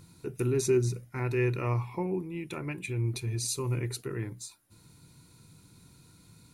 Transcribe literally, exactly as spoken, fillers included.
But the lizards added a whole new dimension to his sauna experience.